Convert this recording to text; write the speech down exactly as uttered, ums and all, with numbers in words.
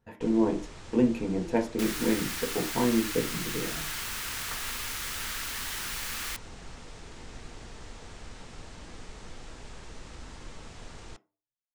left and right, blinking and testing its wings before finally taking to the air.